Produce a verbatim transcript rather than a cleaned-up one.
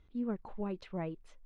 You are quite right.